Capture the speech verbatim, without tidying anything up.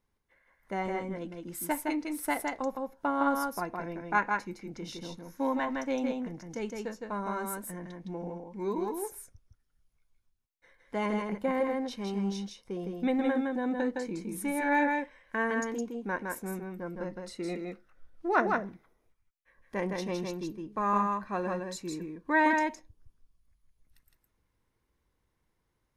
Then make the second set of bars by going back to conditional formatting and data bars and more rules. Then again change the minimum number to zero and the maximum number to one. Then change the bar colour to red.